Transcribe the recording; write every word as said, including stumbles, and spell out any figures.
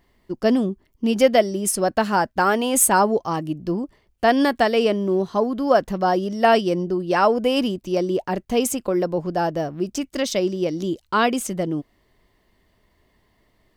ಶುಕನು ನಿಜದಲ್ಲಿ ಸ್ವತಃ ತಾನೇ ಸಾವು ಆಗಿದ್ದು ತನ್ನ ತಲೆಯನ್ನು ಹೌದು ಅಥವಾ ಇಲ್ಲ ಎಂದು ಯಾವುದೇ ರೀತಿಯಲ್ಲಿ ಅರ್ಥೈಸಿಕೊಳ್ಳಬಹುದಾದ ವಿಚಿತ್ರ ಶೈಲಿಯಲ್ಲಿ ಆಡಿಸಿದನು.